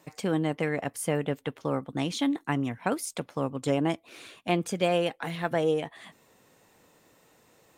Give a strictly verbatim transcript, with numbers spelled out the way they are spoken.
To another episode of Deplorable Nation. I'm your host, Deplorable Janet, and today I have a